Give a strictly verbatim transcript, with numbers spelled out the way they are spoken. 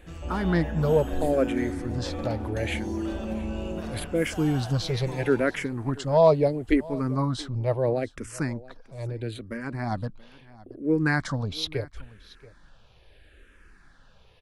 I make no apology for this digression, especially as this is an introduction which all young people and those who never like to think, and it is a bad habit, will naturally skip.